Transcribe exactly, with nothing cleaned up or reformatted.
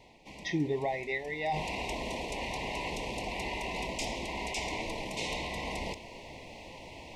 to the right area.